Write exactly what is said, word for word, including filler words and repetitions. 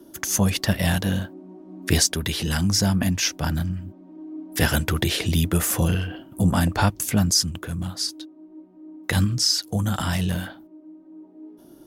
Mit feuchter Erde wirst du dich langsam entspannen, während du dich liebevoll um ein paar Pflanzen kümmerst, ganz ohne Eile.